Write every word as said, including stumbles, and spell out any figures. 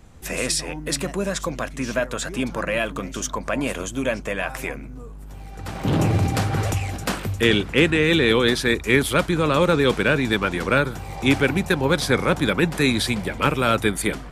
C S es que puedas compartir datos a tiempo real con tus compañeros durante la acción. El N L O S es rápido a la hora de operar y de maniobrar y permite moverse rápidamente y sin llamar la atención.